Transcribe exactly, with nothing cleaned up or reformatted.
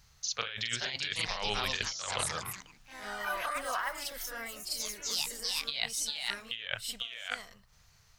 but I do think it probably did some of them. No, no, I was referring to... Is, is this yes, yeah. Yeah, she yeah. In?